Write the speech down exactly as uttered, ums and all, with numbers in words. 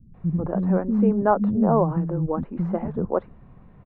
looked at her and seemed not to know either what he said or what he